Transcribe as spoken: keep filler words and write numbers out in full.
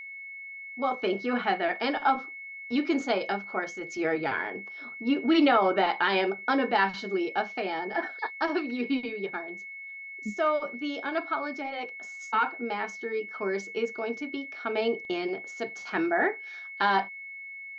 Well, thank you, Heather. And of you can say, of course, it's your yarn. You, we know that I am unabashedly a fan of U U yarns. So the Unapologetic Sock Mastery course is going to be coming in September. Uh,